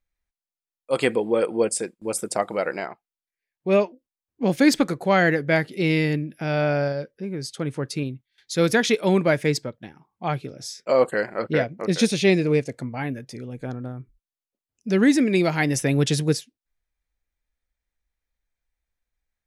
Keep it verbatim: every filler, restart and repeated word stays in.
Okay, but what what's it? What's the talk about it now? Well, well, Facebook acquired it back in uh, I think it was twenty fourteen. So it's actually owned by Facebook now, Oculus. Oh, okay. Okay. Yeah, okay. It's just a shame that we have to combine the two. Like I don't know. The reasoning behind this thing, which is what's